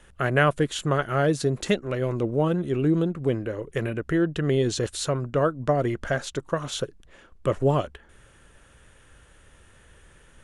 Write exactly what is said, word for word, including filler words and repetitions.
I now fixed my eyes intently on the one illumined window, and it appeared to me as if some dark body passed across it. But what?